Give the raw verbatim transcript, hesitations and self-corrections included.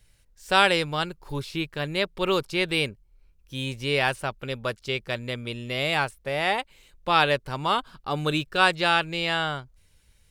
साढ़े मन खुशी कन्नै भरोचे दे न की जे अस अपने बच्चें कन्नै मिलने आस्तै भारत थमां अमरीका जा 'रने आं।